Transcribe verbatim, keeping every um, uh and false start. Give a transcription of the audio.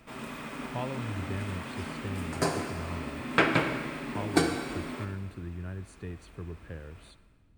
Following the damage sustained at Okinawa, "Holland" returned to the United States for repairs.